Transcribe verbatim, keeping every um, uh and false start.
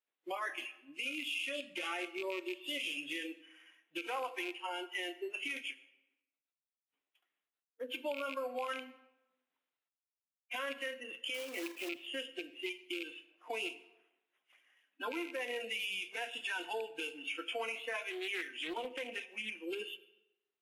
marketing. These should guide your decisions in developing content in the future. Principle number one, content is king and consistency is queen. Now, we've been in the message on hold business for twenty-seven years, and one thing that we've list,